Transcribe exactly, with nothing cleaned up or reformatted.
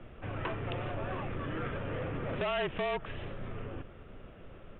Sorry, folks.